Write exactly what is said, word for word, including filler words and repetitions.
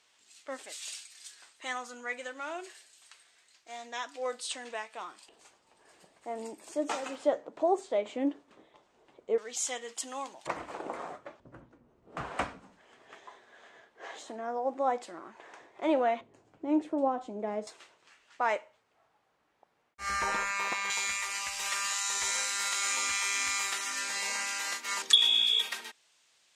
Perfect. Panel's in regular mode, and that board's turned back on. And since I reset the pull station, it reset it to normal. So now all the lights are on. Anyway, thanks for watching, guys. Bye.